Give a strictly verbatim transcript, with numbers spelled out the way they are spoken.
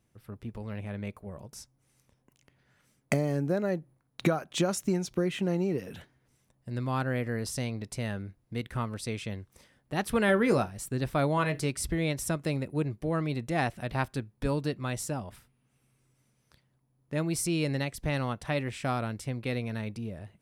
for people learning how to make worlds. And then I got just the inspiration I needed. And the moderator is saying to Tim, mid-conversation, that's when I realized that if I wanted to experience something that wouldn't bore me to death, I'd have to build it myself. Then we see in the next panel a tighter shot on Tim getting an idea.